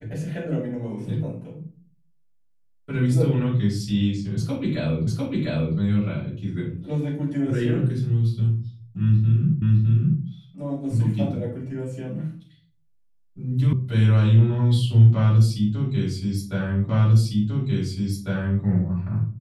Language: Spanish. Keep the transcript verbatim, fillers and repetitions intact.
Ese género a mí no me gusta Sí. tanto. Pero he visto Lo- uno que sí, sí, es complicado, es complicado, es medio raro, equis de. los de Pero hay uno que cultivación, sí me gusta. Ujú, ujú, no, no un soy fan de poquito. la cultivación. Yo, pero hay unos, un parcito que sí están, parcito que sí están como, ajá.